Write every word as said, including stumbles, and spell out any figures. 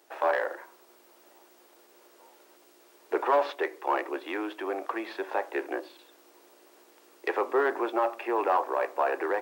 Fire. The cross-stick point was used to increase effectiveness. If a bird was not killed outright by a direct